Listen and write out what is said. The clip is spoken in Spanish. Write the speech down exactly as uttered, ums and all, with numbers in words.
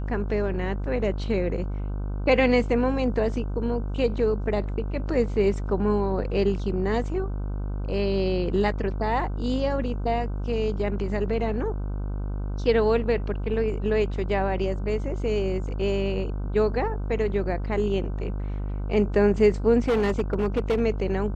campeonato, era chévere. Pero en este momento, así como que yo practique, pues es como el gimnasio, eh, la trotada y ahorita que ya empieza el verano, quiero volver porque lo, he lo he hecho ya varias veces, es eh, yoga, pero yoga caliente. Entonces funciona así como que te meten a un